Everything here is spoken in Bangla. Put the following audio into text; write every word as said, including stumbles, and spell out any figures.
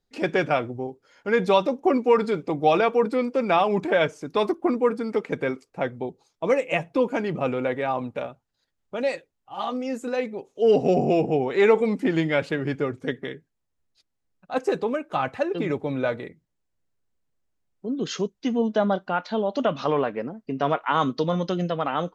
খেতে থাকবো, মানে যতক্ষণ পর্যন্ত গলা পর্যন্ত না উঠে আসছে ততক্ষণ পর্যন্ত খেতে থাকবো। আমার এতখানি ভালো লাগে আমটা, মানে আম ইজ লাইক ও হো হো হো এরকম ফিলিং আসে ভিতর থেকে। আচ্ছা, তোমার কাঁঠাল তো কিরকম লাগে? বন্ধু, সত্যি বলতে আমার কাঁঠাল অতটা ভালো লাগে না, কিন্তু আমার আম তোমার মতো কিন্তু আমার আম